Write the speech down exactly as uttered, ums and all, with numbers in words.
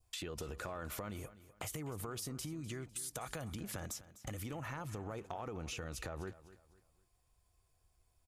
Shield to the car in front of you. As they reverse into you, you're stuck on defense. And if you don't have the right auto insurance coverage,